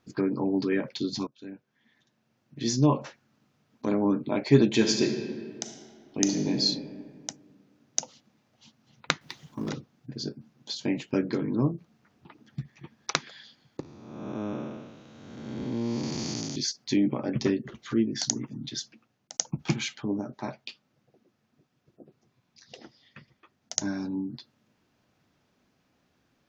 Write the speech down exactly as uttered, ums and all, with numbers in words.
going all the way up to the top there, which is not what I want. I could adjust it by using this. Although there's a strange bug going on. Just do what I did previously and just push pull that back. And